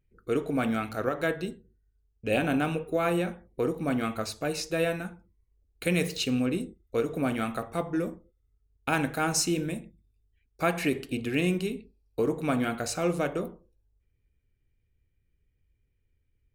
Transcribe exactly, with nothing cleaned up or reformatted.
orikumanywa nka Ragadi, Diana Namukwaya orikumanywa nka Spice Diana, Kenneth Kimuli orikumanywa nka Pablo, Anne Kansime, Patrick Idringi orikumanywa nka Salvador,